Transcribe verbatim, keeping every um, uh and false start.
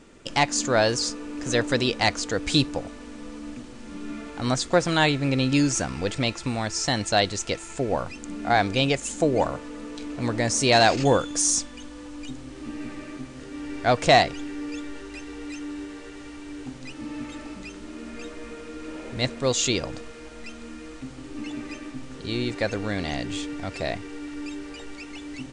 extras, because they're for the extra people. Unless, of course, I'm not even going to use them, which makes more sense. I just get four. Alright, I'm going to get four. And we're going to see how that works. Okay. Mithril Shield. You, you've got the Rune Edge. Okay.